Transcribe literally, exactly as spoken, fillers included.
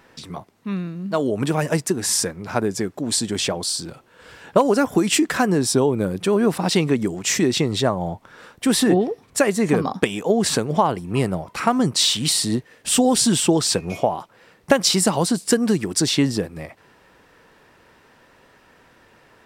嘛，嗯，那我们就发现，哎，这个神他的这个故事就消失了。然后我再回去看的时候呢，就又发现一个有趣的现象哦，就是在这个北欧神话里面哦，他们其实说是说神话，但其实好像是真的有这些人哎。